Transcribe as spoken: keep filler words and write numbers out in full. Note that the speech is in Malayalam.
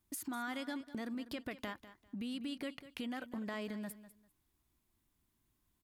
സ്മാരകം നിർമ്മിക്കപ്പെട്ട ബീബീഗഡ് കിണർ ഉണ്ടായിരുന്ന